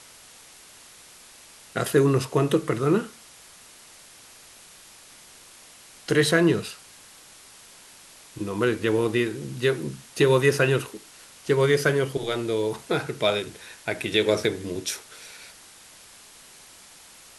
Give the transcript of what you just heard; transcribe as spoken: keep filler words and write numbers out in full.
Hace unos cuantos, perdona, tres años. No, hombre, llevo diez, lle- llevo diez años, ju- llevo diez años jugando al pádel. Aquí llego hace mucho.